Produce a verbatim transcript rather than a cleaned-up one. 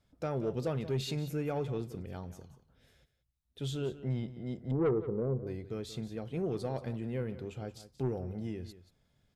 但我不知道你对薪资要求是怎么样子了。就是你你你有什么样子的一个薪资要求？因为我知道 engineering 读出来不容易。